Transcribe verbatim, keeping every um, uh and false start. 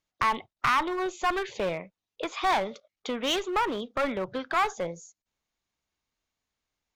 An annual summer fair is held to raise money for local causes.